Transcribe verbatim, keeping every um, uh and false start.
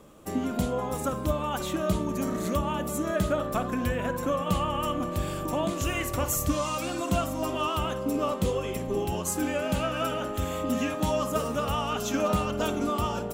Его задача удержать зэка по клеткам. Он жизнь подставлен разломать на до и после. Его задача отогнать